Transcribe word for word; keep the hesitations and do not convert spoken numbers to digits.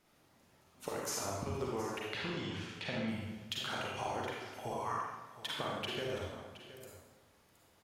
For example, the word cleave can mean to cut apart or to bind together.